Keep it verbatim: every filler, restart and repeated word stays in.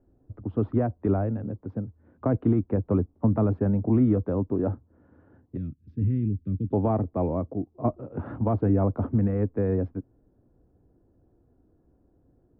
kun se olisi jättiläinen, että sen kaikki liikkeet oli, on tällaisia niin kuin liioiteltuja. Ja se heiluttaa koko vartaloa, kun vasen jalka menee eteen ja sitten